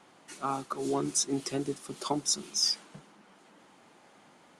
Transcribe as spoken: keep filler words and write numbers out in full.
Arc once intended for Thompsons.